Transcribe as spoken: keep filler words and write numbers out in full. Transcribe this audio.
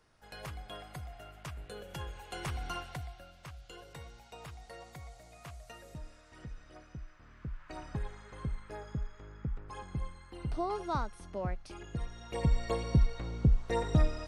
Pole vault sport.